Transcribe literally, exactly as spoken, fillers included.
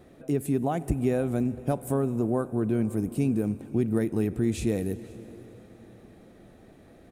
If you'd like to give and help further the work we're doing for the kingdom, we'd greatly appreciate it.